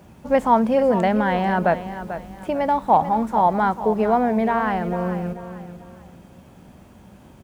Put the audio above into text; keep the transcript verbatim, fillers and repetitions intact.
ไปซ้อมที่อื่นได้ไหมอ่ะแบบที่ไม่ต้องขอห้องซ้อมอ่ะกูคิดว่ามันไม่ได้อ่ะมึง